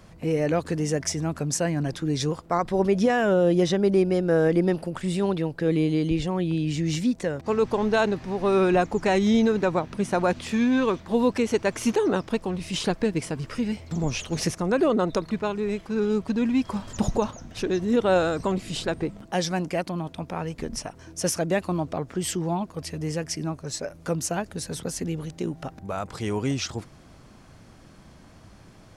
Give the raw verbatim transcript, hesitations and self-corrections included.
Et alors que des accidents comme ça, il y en a tous les jours. Par rapport aux médias, il euh, n'y a jamais les mêmes, euh, les mêmes conclusions, donc euh, les, les, les gens ils jugent vite. Qu'on le condamne pour euh, la cocaïne, d'avoir pris sa voiture, provoquer cet accident, mais après qu'on lui fiche la paix avec sa vie privée. Bon, je trouve que c'est scandaleux, on n'entend plus parler que, que de lui, quoi. Pourquoi ? Je veux dire, euh, qu'on lui fiche la paix. H vingt-quatre, on n'entend parler que de ça. Ça serait bien qu'on en parle plus souvent quand il y a des accidents comme ça, comme ça, que ce soit célébrité ou pas. Bah, a priori, je trouve